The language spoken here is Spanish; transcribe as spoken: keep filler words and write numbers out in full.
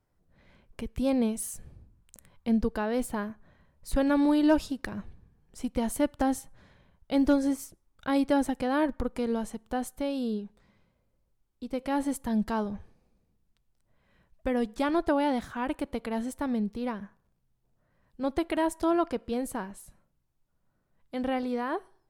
que tienes en tu cabeza suena muy lógica. Si te aceptas, entonces ahí te vas a quedar porque lo aceptaste y, y te quedas estancado. Pero ya no te voy a dejar que te creas esta mentira. No te creas todo lo que piensas. En realidad,